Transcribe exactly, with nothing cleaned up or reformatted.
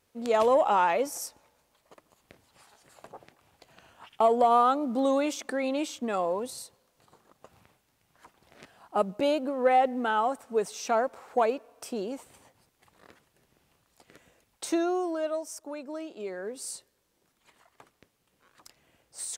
yellow eyes, a long bluish greenish nose, a big red mouth with sharp white teeth, two little squiggly ears,